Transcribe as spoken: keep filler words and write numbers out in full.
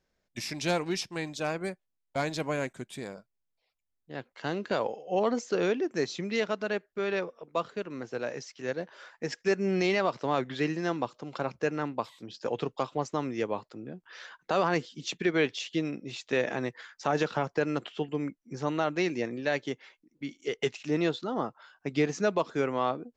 Düşünceler uyuşmayınca abi bence baya kötü ya. Ya kanka o- orası öyle de şimdiye kadar hep böyle bakıyorum mesela eskilere. Eskilerin neyine baktım abi? Güzelliğine mi baktım, karakterine mi baktım işte oturup kalkmasına mı diye baktım diyor. Tabii hani hiçbiri böyle çirkin işte hani sadece karakterine tutulduğum insanlar değildi yani illa ki bir e- etkileniyorsun ama gerisine bakıyorum abi.